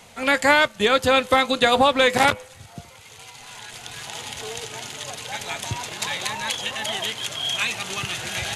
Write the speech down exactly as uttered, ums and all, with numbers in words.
นะครับเดี๋ยวเชิญฟังคุณจักรภพเลยครับ